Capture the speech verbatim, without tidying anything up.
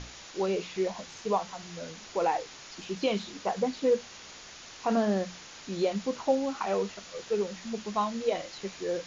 我也是很希望他们能过来就是见识一下，但是他们语言不通，还有什么各种生活不方便，确实